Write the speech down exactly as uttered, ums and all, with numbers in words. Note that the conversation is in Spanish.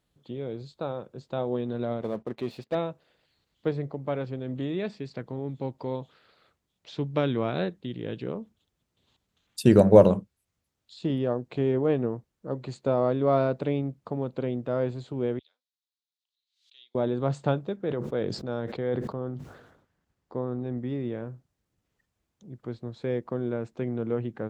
Sí, eso está, está bueno, la verdad, porque sí está, pues en comparación a Nvidia, sí está como un poco subvaluada, diría yo. Sí, concuerdo. Sí, aunque bueno, aunque está valuada trein- como treinta veces su E V I, igual es bastante, pero pues nada que ver con, con Nvidia y pues no sé, con las tecnológicas.